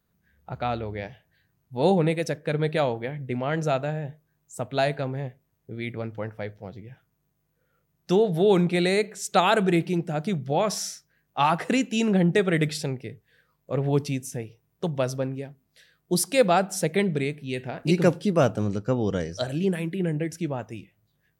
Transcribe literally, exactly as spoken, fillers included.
अकाल हो गया है। वो होने के चक्कर में क्या हो गया, डिमांड ज़्यादा है, सप्लाई कम है, वीट वन पॉइंट फाइव पहुंच गया। तो वो उनके लिए एक स्टार ब्रेकिंग था कि बॉस आखिरी तीन घंटे प्रेडिक्शन के, और वो चीज़ सही, तो बस बन गया। उसके बाद सेकंड ब्रेक ये था। ये कब की बात है, मतलब कब हो रहा है? अर्ली नाइनटीन हंड्रेड्स की बात है ये,